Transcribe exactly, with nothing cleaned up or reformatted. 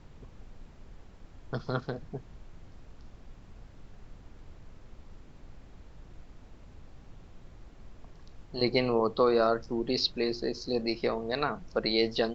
लेकिन वो तो यार टूरिस्ट प्लेस है इसलिए दिखे होंगे ना, पर ये जन